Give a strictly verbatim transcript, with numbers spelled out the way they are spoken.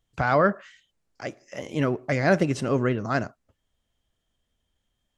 power. I, you know, I kind of think it's an overrated lineup.